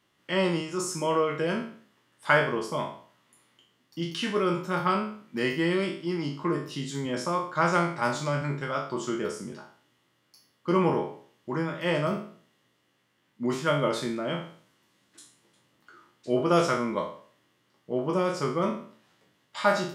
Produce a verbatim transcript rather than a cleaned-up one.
n is smaller than 파이브로서 이퀴버런트한 네 개의 inequality 중에서 가장 단순한 형태가 도출되었습니다. 그러므로 우리는 n은 무엇이라는 걸 알 수 있나요? 오보다 작은 것, 오보다 적은 파지